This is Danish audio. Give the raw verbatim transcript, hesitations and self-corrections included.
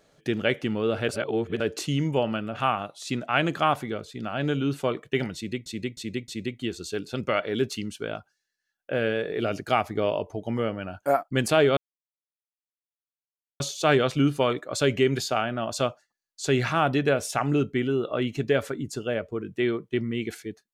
den rigtige måde at have sig åbent. Et team, hvor man har sine egne grafikere, sine egne lydfolk, det kan man sige, det, det, det, det, det, det giver sig selv. Sådan bør alle teams være. Øh, eller grafikere og programmører, mener. Ja. Men så er I også så er I også lydfolk, og så er I game designer, og så, så I har det der samlede billede, og I kan derfor iterere på det. Det er jo det er mega fedt.